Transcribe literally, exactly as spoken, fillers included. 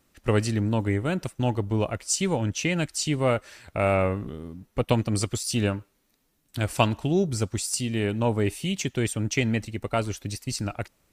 проводили много ивентов, много было актива, ончейн актива, потом там запустили фан-клуб, запустили новые фичи, то есть ончейн метрики показывают, что действительно